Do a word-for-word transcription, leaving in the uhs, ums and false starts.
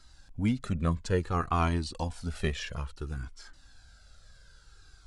We could not take our eyes off the fish after that.